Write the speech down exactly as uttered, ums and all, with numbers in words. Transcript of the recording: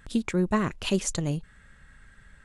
He drew back hastily.